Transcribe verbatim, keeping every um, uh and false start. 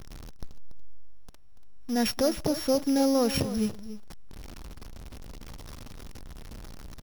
На что способны лошади?